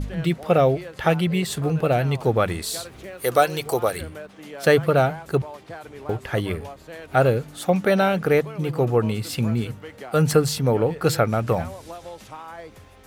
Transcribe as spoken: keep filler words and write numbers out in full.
दिपफोराव थागिबि सुबुंफोरा निक'बारिस एबा निक'बारी, जायफोरा गोबां थायो आरो शम्पेना ग्रेट निक'बरनि सिंनि ओनसोलसिमावल' गोसारना दं।